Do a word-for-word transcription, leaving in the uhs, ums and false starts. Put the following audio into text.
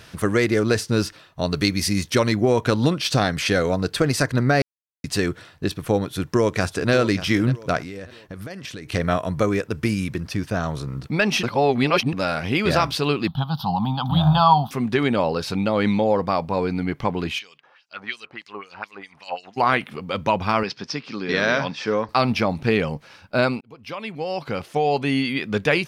For radio listeners, on the B B C's Johnny Walker lunchtime show on the twenty-second of May, this performance was broadcast in early June that year. Eventually came out on Bowie at the Beeb in two thousand. Mentioned oh, you know there. He was yeah. absolutely pivotal. I mean, we yeah. know from doing all this and knowing more about Bowie than we probably should. And the other people who are heavily involved, like Bob Harris particularly, yeah, on, sure, and John Peel. Um, but Johnny Walker, for the the day